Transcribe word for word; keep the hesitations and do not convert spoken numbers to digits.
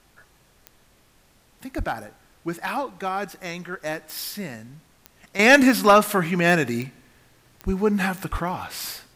Think about it. Without God's anger at sin and his love for humanity, we wouldn't have the cross.